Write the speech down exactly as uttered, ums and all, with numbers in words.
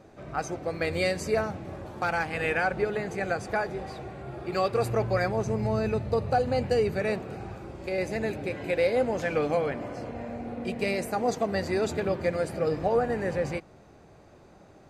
a su conveniencia para generar violencia en las calles. Y nosotros proponemos un modelo totalmente diferente, que es en el que creemos en los jóvenes y que estamos convencidos que lo que nuestros jóvenes necesitan